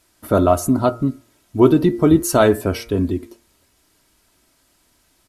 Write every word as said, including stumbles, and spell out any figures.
verlassen hatten, wurde die Polizei verständigt.